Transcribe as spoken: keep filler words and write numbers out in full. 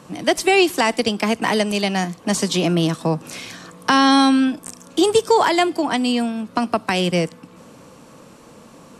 That's very flattering kahit na alam nila na nasa G M A ako. Um, hindi ko alam kung ano yung pangpapirate.